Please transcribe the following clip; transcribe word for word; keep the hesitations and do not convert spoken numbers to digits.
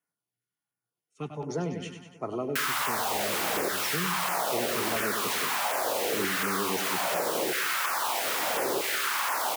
Fa pocs anys, parlar d'existència de la consum era parlar del passat, però no de l'escriptor.